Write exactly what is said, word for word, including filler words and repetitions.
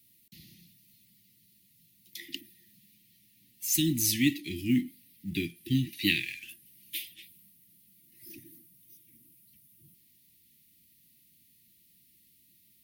cent dix-huit rue de Pont-Fier.